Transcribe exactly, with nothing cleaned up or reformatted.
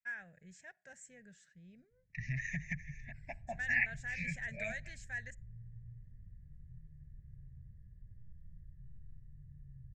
Wow, ich habe das hier geschrieben. Ich meine, wahrscheinlich eindeutig, weil es